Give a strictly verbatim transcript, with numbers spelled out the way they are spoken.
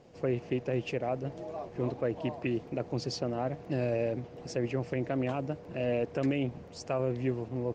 Foi feita a retirada junto com a equipe da concessionária. É, essa vítima foi encaminhada. É, também estava vivo no